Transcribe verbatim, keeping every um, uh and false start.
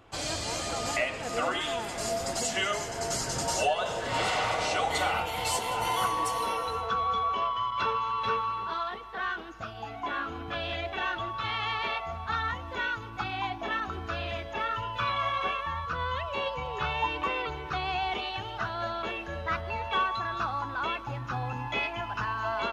And three, two, one, showtime.